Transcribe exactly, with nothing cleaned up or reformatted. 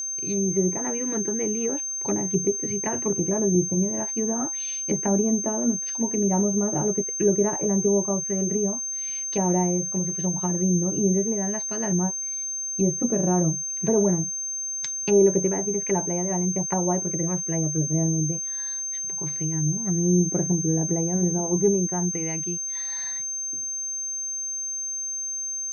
Y se ve que han habido un montón de líos con arquitectos y tal, porque claro, el diseño de la ciudad está orientado, nosotros como que miramos más a lo que, lo que era el antiguo cauce del río, que ahora es como si fuese un jardín, ¿no? Y entonces le dan la espalda al mar. Y es súper raro. Pero bueno, eh, lo que te iba a decir es que la playa de Valencia está guay porque tenemos playa, pero realmente es un poco fea, ¿no? A mí, por ejemplo, la playa no es algo que me encante de aquí.